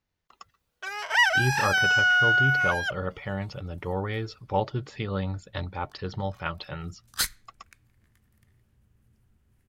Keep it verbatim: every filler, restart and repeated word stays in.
These architectural details are apparent in the doorways, vaulted ceilings, and baptismal fountains.